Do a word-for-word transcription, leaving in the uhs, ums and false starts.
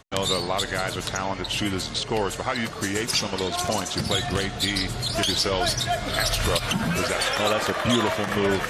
I know that a lot of guys are talented shooters and scorers, but how do you create some of those points? You play great D, give yourselves extra possession. Oh, that's a beautiful move.